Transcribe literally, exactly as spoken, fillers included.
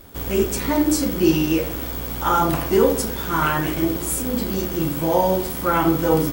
They tend to be um, built upon and seem to be evolved from those